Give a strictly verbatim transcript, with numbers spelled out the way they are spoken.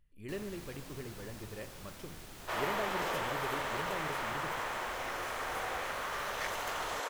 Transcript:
இளநிலை படிப்புகளை வழங்குகிற மற்றும் இரண்டாயிரத்து இருபது இரண்டாயிரத்து இருபத்தி